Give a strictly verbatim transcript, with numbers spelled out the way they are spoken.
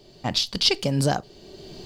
Match the chickens up.